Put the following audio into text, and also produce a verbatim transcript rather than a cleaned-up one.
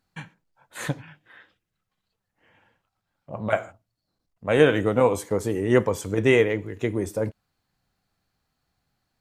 Vabbè, ma io lo riconosco, sì, io posso vedere anche questo.